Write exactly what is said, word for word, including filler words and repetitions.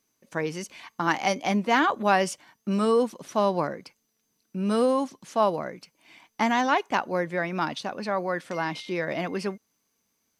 phrases. Uh, and, and that was move forward, move forward. And I like that word very much. That was our word for last year. And it was a